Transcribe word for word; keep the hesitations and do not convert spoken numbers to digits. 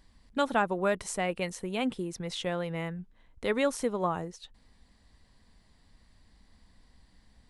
Not that I have a word to say against the Yankees, Miss Shirley, ma'am. They're real civilised.